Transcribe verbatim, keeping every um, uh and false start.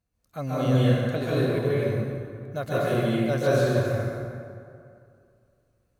आं मैया थालिर गायफैदों, नाथाय बेयो गाज्रि जादों।